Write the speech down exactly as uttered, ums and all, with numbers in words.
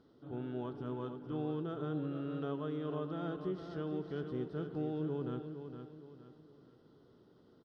هم وتودون أن غير ذات الشوكة تكون لكم